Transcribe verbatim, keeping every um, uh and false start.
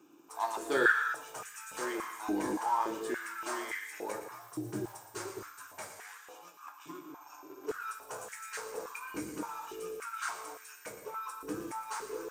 On the third. Three, four, one, two, three, four.